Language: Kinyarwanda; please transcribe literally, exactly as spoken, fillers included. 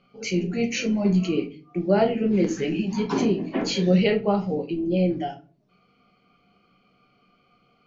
uruti rw'icumu rye rwari rumeze nk'igiti kiboherwaho imyenda